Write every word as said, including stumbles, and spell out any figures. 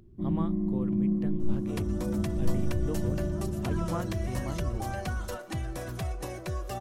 ᱟᱢᱟᱜ ᱠᱚᱨ ᱢᱤᱫᱴᱟᱝ ᱵᱷᱟᱜᱮ ᱟᱹᱰᱤ ᱞᱚᱜᱚᱱ ᱟᱭᱩᱢᱟᱹᱱ ᱮᱢᱟᱭ ᱱᱚᱣᱟ